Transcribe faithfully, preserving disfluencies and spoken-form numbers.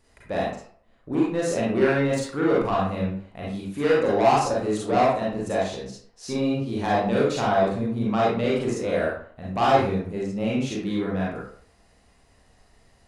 bent. Weakness and weariness grew upon him, and he feared the loss of his wealth and possessions, seeing he had no child whom he might make his heir, and by whom his name should be remembered.